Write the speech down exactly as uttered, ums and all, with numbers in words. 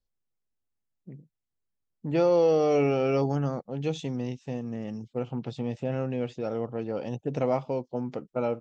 Yo, lo bueno, yo si me dicen, en, por ejemplo, si me decían en la universidad algo rollo, en este trabajo compra- para